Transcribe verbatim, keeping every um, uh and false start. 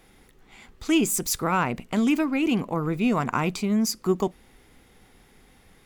Please subscribe and leave a rating or review on iTunes, Google